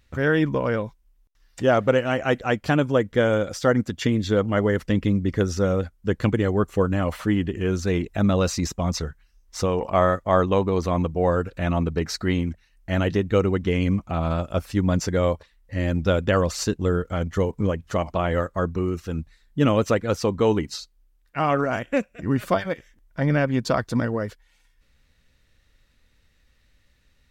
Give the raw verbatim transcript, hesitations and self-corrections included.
Very loyal. Yeah, but I, I, I kind of like uh, starting to change uh, my way of thinking because uh, the company I work for now, Freed, is a M L S E sponsor. So our, our logo is on the board and on the big screen. And I did go to a game uh, a few months ago, and uh, Daryl Sittler uh, drove like dropped by our, our booth, and you know it's like uh, so go Leafs. All right, we finally. I'm gonna have you talk to my wife.